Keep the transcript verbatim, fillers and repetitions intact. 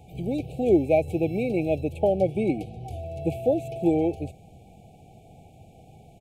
three clues as to the meaning of the term of V. The first clue is